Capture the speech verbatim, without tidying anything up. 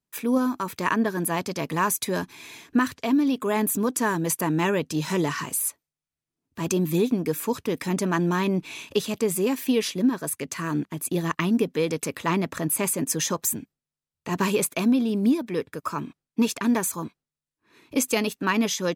Flur auf der anderen Seite der Glastür macht Emily Grants Mutter Mister Merritt die Hölle heiß. Bei dem wilden Gefuchtel könnte man meinen, ich hätte sehr viel Schlimmeres getan, als ihre eingebildete kleine Prinzessin zu schubsen. Dabei ist Emily mir blöd gekommen, nicht andersrum. Ist ja nicht meine Schuld,